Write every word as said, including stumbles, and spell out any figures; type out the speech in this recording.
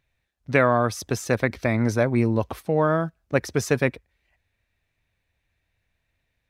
there are specific things that we look for, like specific